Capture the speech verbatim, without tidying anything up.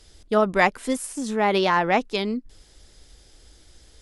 Your breakfast is ready, I reckon.